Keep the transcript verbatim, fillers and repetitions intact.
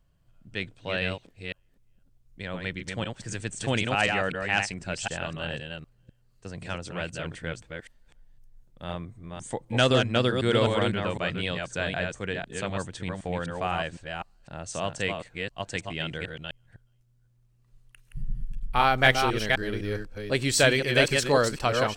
big play, you know, hit, you know, maybe twenty. Because if it's twenty-five yard passing touchdown, then it doesn't count as a red zone trip. Um, for, another another good over under though by Neil, because I I'd put it somewhere between four and five. Uh, so I'll take I'll take the under. I'm actually going to agree with you. Like you said, they can score a touchdown